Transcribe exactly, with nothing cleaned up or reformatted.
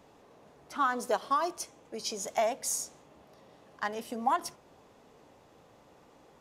times the height, which is x, and if you multiply